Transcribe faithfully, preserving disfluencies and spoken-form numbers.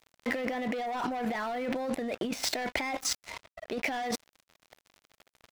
are going to be a lot more valuable than the Easter pets because